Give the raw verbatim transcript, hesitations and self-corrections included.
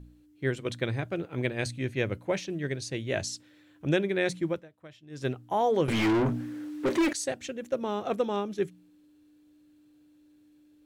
Here's what's going to happen. I'm going to ask you if you have a question. You're going to say yes. I'm then going to ask you what that question is, and all of you, with the exception of the, mo- of the moms, if